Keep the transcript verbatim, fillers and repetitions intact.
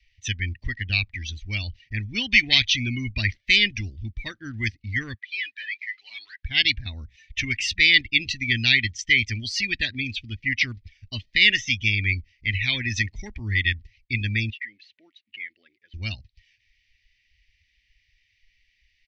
have been quick adopters as well. And we'll be watching the move by FanDuel, who partnered with European betting conglomerate Paddy Power to expand into the United States. And we'll see what that means for the future of fantasy gaming and how it is incorporated into mainstream sports gambling as well.